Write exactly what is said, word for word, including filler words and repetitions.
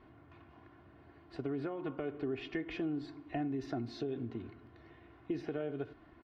So the result of both the restrictions and this uncertainty is that over the